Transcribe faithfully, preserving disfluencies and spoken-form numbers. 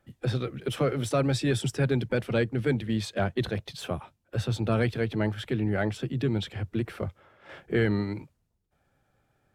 Altså, jeg tror, jeg vil starte med at sige, at jeg synes, det her er en debat, hvor der ikke nødvendigvis er et rigtigt svar. Altså, sådan, der er rigtig, rigtig mange forskellige nuancer i det, man skal have blik for. Øhm,